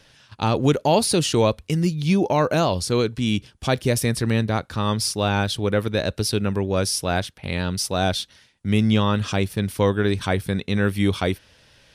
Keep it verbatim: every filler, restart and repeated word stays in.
uh, would also show up in the U R L. So it would be podcastanswerman.com slash whatever the episode number was, slash Pam, slash Mignon hyphen Fogarty hyphen interview hyphen.